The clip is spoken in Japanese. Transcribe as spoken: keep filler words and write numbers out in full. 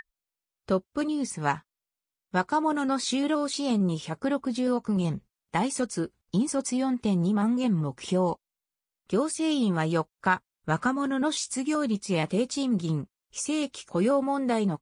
トップニュースは、若者の就労支援にひゃくろくじゅうおくえん、大卒、引率 よんてんにまんえん目標。行政院はよっか、若者の失業率や低賃金、非正規雇用問題の